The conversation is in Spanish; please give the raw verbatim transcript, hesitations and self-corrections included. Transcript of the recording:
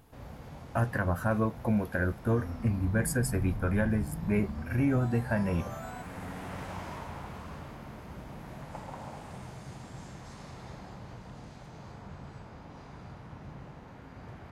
Ha trabajado como traductor en diversas editoriales de Río de Janeiro.